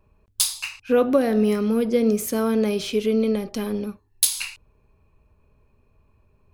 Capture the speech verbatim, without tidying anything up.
Robo ya mia moja ni sawa na ishirini na tano.